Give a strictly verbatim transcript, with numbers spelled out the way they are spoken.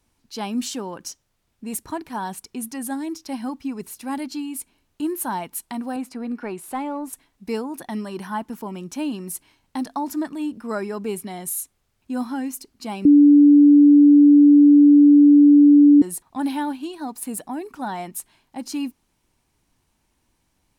James Short. This podcast is designed to help you with strategies, insights, and ways to increase sales, build and lead high-performing teams, and ultimately grow your business. Your host, James, on how he helps his own clients achieve